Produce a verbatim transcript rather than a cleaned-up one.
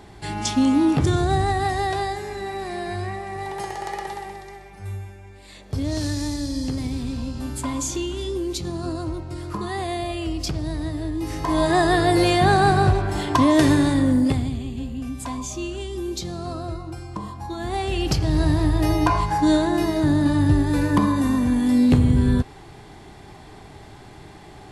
停顿热泪在心中汇成河流，热泪在心中汇成河流。